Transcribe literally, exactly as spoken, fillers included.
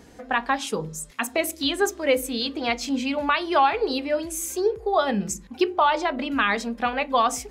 para cachorros. As pesquisas por esse item atingiram o maior nível em cinco anos, o que pode abrir margem para um negócio